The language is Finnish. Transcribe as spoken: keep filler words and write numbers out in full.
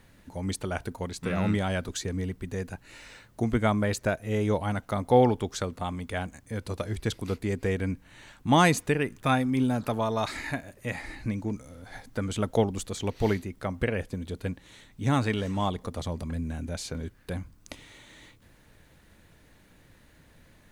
omista lähtökohdista mm. ja omia ajatuksia ja mielipiteitä. Kumpikaan meistä ei ole ainakaan koulutukseltaan mikään tuota, yhteiskuntatieteiden maisteri tai millään tavalla eh, niin kuin, tämmöisellä koulutustasolla politiikkaan perehtynyt, joten ihan silleen maallikkotasolta mennään tässä nyt.